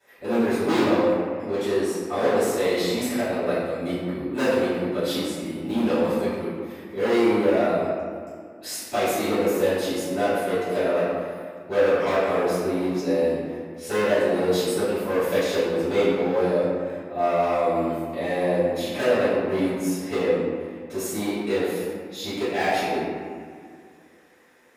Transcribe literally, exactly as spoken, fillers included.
And then there's Lilo, which is, I want to say she's kind of like the Miku, not the Miku, but she's the Nino of the group. Very uh, spicy in a sense. She's not afraid to kind of like wear her heart on her sleeves and say it as it is. She's looking for affection with Maid Moya. Um, and she kind of like reads him to see if she could actually